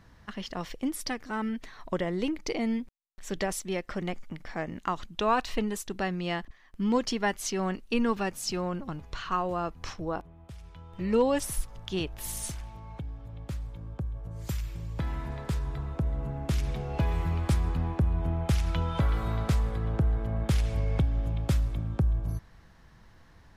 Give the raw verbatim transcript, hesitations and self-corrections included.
Nachricht auf Instagram oder LinkedIn, sodass wir connecten können. Auch dort findest du bei mir Motivation, Innovation und Power pur. Los geht's!